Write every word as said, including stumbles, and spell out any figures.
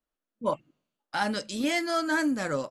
もう、あの、家のなんだろう。